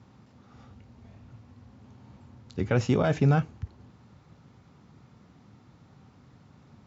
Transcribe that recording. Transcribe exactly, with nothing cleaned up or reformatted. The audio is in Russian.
Ты красивая, Афина.